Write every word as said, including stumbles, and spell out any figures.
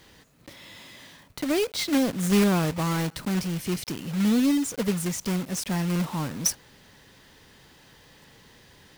To reach net zero by twenty fifty, millions of existing Australian homes